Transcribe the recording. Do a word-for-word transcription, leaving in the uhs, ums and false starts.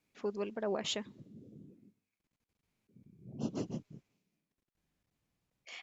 Fútbol paraguayo.